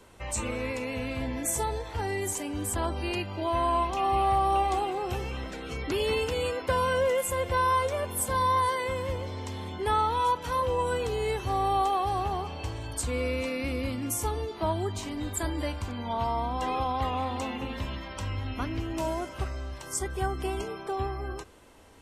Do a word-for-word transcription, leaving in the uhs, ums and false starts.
全心去承受結果，面對世界一切，哪怕會如何，全心保存真的我。問我得失有幾多？